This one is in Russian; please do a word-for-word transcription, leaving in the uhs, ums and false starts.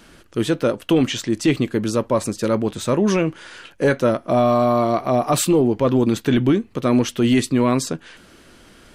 То есть это в том числе техника безопасности работы с оружием, это а, а, основы подводной стрельбы, потому что есть нюансы.